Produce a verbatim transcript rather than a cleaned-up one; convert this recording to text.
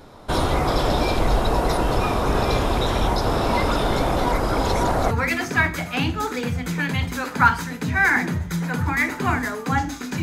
We're going to start to angle these and turn them into a cross return. So corner to corner, one,